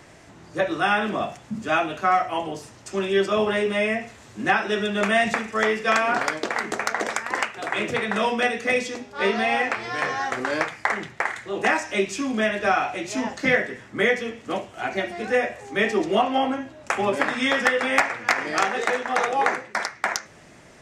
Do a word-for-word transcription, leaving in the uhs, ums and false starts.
You have to line them up. Driving the car almost twenty years old, amen. Not living in a mansion, praise God. Amen. Ain't taking no medication, amen. Amen. Amen. That's a true man of God, a true yes. character. Married to, don't, I can't forget that. Married to one woman for fifty years, amen. Amen. Uh, let's get him on the walk.